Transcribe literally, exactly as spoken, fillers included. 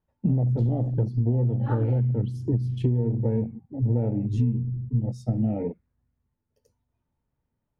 Mathematic's board of directors is chaired by Larry G. Masanari.